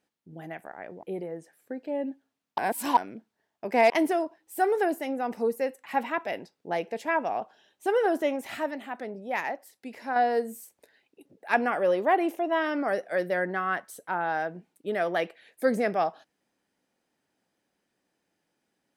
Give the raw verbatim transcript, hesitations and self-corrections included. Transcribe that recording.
whenever I want. It is freaking awesome. Okay. And so some of those things on Post-its have happened, like the travel. Some of those things haven't happened yet because I'm not really ready for them, or, or they're not, uh, you know, like, for example,